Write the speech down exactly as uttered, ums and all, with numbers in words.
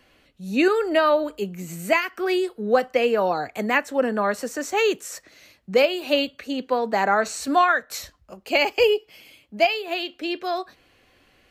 You know exactly what they are. And that's what a narcissist hates. They hate people that are smart, okay? They hate people